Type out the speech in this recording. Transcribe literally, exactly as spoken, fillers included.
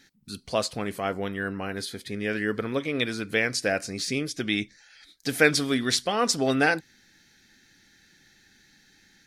plus twenty-five one year and minus fifteen the other year, but I'm looking at his advanced stats, and he seems to be defensively responsible, and that